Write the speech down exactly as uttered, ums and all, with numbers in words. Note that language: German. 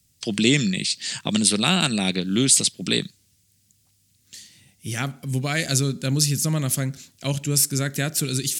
Problem nicht. Aber eine Solaranlage löst das Problem. Ja, wobei, also da muss ich jetzt nochmal nachfragen, auch du hast gesagt, ja, also ich